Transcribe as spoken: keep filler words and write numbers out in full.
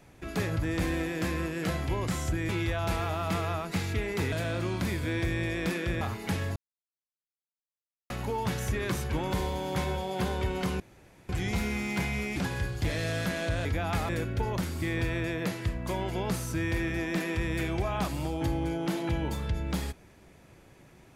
Perder você e achei, quero viver. A cor se esconde, quer pegar porque com você o amor